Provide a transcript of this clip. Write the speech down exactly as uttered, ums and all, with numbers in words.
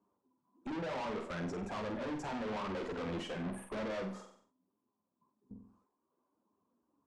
email all your friends and tell them anytime they want to make a donation, instead of